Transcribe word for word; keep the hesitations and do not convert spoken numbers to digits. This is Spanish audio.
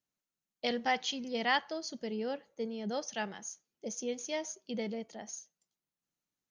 El bachillerato superior tenía dos ramas: de Ciencias y de Letras.